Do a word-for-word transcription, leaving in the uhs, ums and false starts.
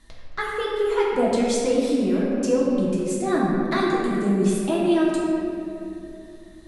I think you had better stay here till it is done, and if there is any out